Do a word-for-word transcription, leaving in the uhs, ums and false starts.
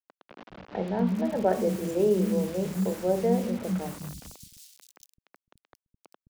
Announcements about the delay were made over the intercom.